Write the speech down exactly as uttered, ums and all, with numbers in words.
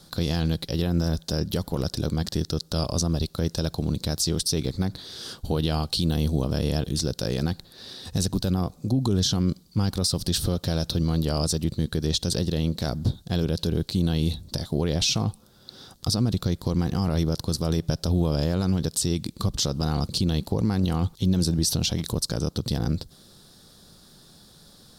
amerikai elnök egy rendelettel gyakorlatilag megtiltotta az amerikai telekommunikációs cégeknek, hogy a kínai Huawei-jel üzleteljenek. Ezek után a Google és a Microsoft is föl kellett, hogy mondja az együttműködést az egyre inkább előretörő kínai tech óriással. Az amerikai kormány arra hivatkozva lépett a Huawei ellen, hogy a cég kapcsolatban áll a kínai kormánnyal, így nemzetbiztonsági kockázatot jelent.